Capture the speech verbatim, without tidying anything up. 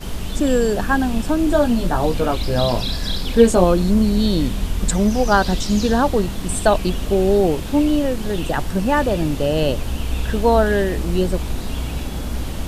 트 하는 선전이 나오더라고요. 그래서 이미 정부가 다 준비를 하고 있어 있고 통일을 이제 앞으로 해야 되는데 그걸 위해서